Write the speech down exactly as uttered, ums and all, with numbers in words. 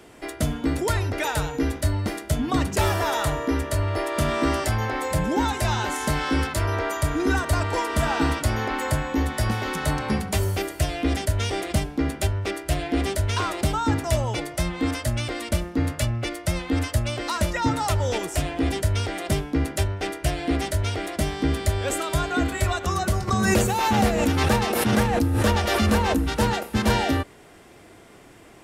Cuenca, Machala, Guayas, Latacunga. Amado, allá vamos. Esa mano arriba, todo el mundo dice.